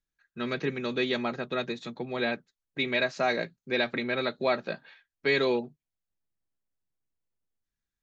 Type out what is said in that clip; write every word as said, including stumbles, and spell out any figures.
No me terminó de llamar tanto la atención como la primera saga, de la primera a la cuarta, pero